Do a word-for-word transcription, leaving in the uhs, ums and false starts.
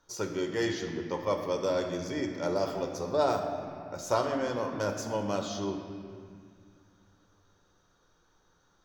סגרגיישן בתוך ההפרדה הגזעית, הלך לצבא, עשה ממנו, מעצמו משהו